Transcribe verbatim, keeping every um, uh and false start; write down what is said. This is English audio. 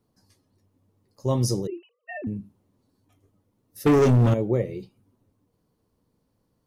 clumsily and feeling my way.